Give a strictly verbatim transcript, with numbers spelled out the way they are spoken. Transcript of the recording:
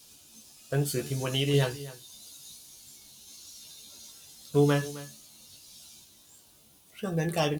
หนังสือพิมพ์วันนี้หรือยังรู้ไหมเรื่องนั้นกลายเป็น